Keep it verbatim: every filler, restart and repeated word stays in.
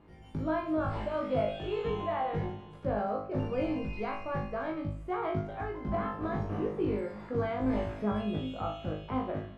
Lighten up, they'll get even better. So, completing the Jackpot Diamond set are that much easier. Glamorous diamonds are forever